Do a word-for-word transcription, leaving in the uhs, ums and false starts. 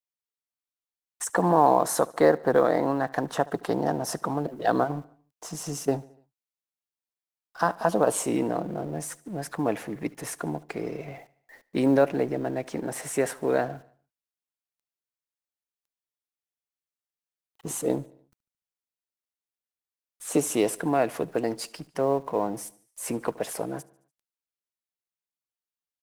Es como soccer, pero en una cancha pequeña, no sé cómo le llaman. Sí, sí, sí. Ah, algo así, no, no, no es, no es como el fulbito, es como que indoor le llaman aquí, no sé si has jugado. Sí, sí, sí, sí, es como el fútbol en chiquito con s- cinco personas.